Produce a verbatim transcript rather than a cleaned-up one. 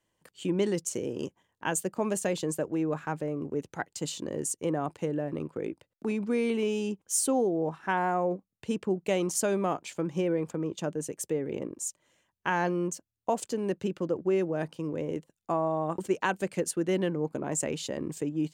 humility as the conversations that we were having with practitioners in our peer learning group. We really saw how people gain so much from hearing from each other's experience. And often the people that we're working with are the advocates within an organisation for youth